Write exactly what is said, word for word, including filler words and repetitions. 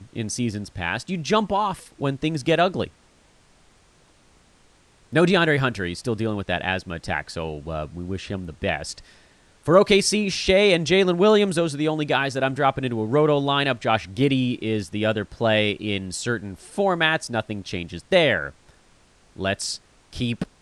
in seasons past. You jump off when things get ugly. No DeAndre Hunter. He's still dealing with that asthma attack, so uh, we wish him the best. For O K C, Shea and Jalen Williams, those are the only guys that I'm dropping into a roto lineup. Josh Giddey is the other play in certain formats. Nothing changes there. Let's keep